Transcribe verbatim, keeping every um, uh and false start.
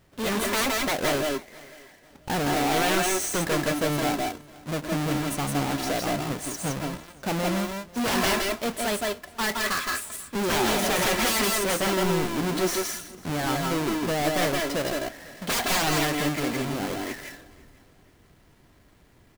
yeah, but like, I don't know, I always think of the thing that the Penguin Sassanage said on his coming. Yeah, it's like, like our tax. Yeah, so our tax, like, I mean, you just, you know, the effort to get that American dream, like,